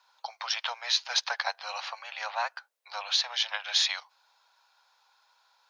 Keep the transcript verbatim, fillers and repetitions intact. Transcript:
Compositor més destacat de la família Bach de la seva generació.